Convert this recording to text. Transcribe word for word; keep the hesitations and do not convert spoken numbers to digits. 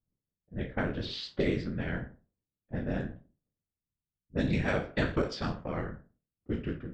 and it kind of just stays in there. And then then you have input sound bar.